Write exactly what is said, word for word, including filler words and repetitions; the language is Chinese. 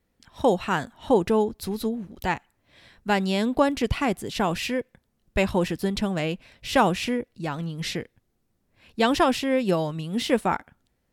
后汉、后周足足五代，晚年官至太子少师，被后世尊称为少师杨凝式。杨少师有名士范儿，